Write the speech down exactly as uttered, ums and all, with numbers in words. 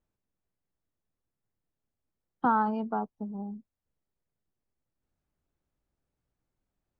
हाँ ये बात तो है।